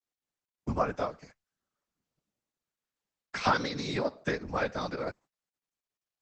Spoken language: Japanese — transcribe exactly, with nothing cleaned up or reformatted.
生まれたわけ。神によって生まれたのではない。